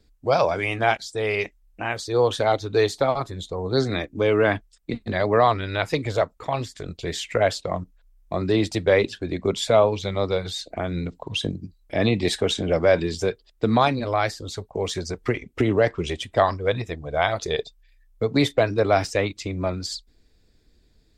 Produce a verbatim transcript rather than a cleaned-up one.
Well, I mean, that's the that's the horse out of the starting stalls, isn't it? We're uh, you know we're on, and I think as I've constantly stressed on on these debates with your good selves and others, and of course in any discussions I've had, is that the mining license, of course, is a pre- prerequisite. You can't do anything without it. But we spent the last eighteen months